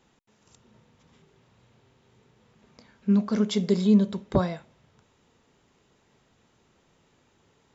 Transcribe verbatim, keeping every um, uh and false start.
ну короче долина тупая